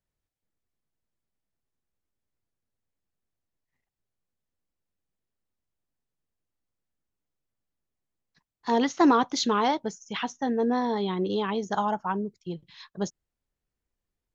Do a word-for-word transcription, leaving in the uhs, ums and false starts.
انا لسه ما قعدتش معاه، بس حاسه ان انا يعني ايه عايزه اعرف عنه كتير. بس